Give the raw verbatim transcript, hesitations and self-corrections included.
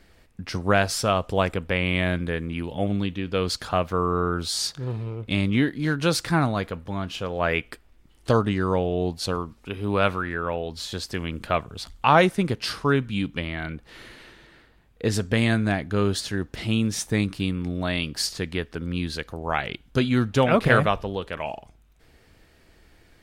dress up like a band and you only do those covers, mm-hmm. and you're you're just kind of like a bunch of like thirty year olds or whoever year olds just doing covers. I think a tribute band is a band that goes through painstaking lengths to get the music right, but you don't okay. care about the look at all.